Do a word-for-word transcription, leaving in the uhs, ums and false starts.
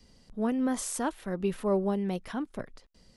One must suffer before one may comfort.